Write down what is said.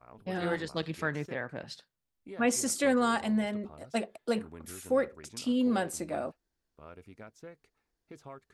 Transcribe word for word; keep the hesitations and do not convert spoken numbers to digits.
Yeah. We were just looking for a new therapist. My sister-in-law, and then like like fourteen months ago. But if he got sick, his heart